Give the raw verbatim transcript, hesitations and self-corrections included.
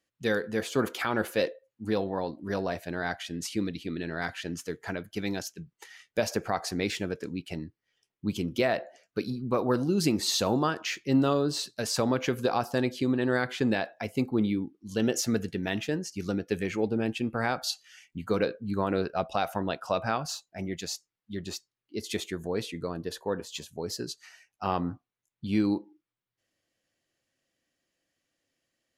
they're, they're sort of counterfeit real world, real life interactions, human to human interactions. They're kind of giving us the best approximation of it that we can, we can get, but, but we're losing so much in those, uh, so much of the authentic human interaction that I think when you limit some of the dimensions, you limit the visual dimension, perhaps you go to, you go onto a platform like Clubhouse and you're just, you're just, it's just your voice. You go on Discord, it's just voices. Um, you,